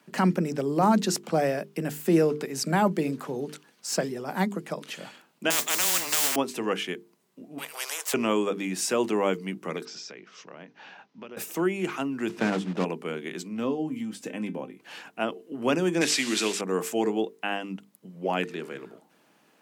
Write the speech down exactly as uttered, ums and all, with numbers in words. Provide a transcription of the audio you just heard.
company, the largest player in a field that is now being called cellular agriculture. Now, I know no one wants to rush it. We, we need to know that these cell-derived meat products are safe, right? But a three hundred thousand dollars burger is no use to anybody. Uh, when are we going to see results that are affordable and widely available?